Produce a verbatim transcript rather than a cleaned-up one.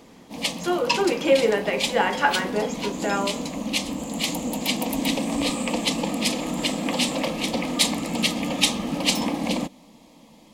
So, so we came in a taxi. I tried my best to sell.